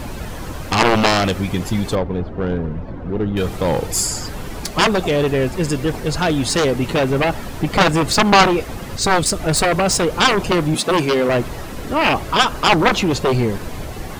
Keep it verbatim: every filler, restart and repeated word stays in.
I don't mind if we continue talking as friends. What are your thoughts? I look at it as is the diff- is how you say it, because if I because if somebody so if so if I say I don't care if you stay here, like no, I I want you to stay here.